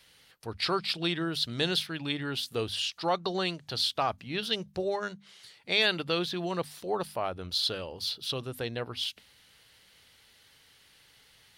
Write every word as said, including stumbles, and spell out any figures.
for church leaders, ministry leaders, those struggling to stop using porn, and those who want to fortify themselves so that they never st-